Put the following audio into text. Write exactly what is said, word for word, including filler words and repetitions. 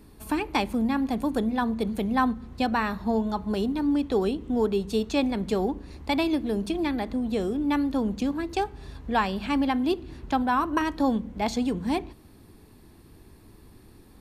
Phát tại phường năm, thành phố Vĩnh Long, tỉnh Vĩnh Long, do bà Hồ Ngọc Mỹ, năm mươi tuổi, ngụ địa chỉ trên làm chủ. Tại đây, lực lượng chức năng đã thu giữ năm thùng chứa hóa chất loại hai mươi lăm lít, trong đó ba thùng đã sử dụng hết.